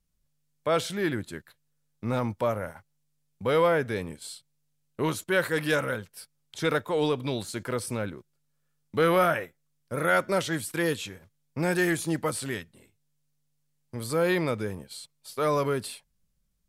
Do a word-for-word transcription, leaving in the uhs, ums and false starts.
«Пошли, Лютик. Нам пора. Бывай, Деннис». «Успеха, Геральт!» — широко улыбнулся краснолюд. «Бывай! Рад нашей встрече. Надеюсь, не последней». «Взаимно, Деннис. Стало быть,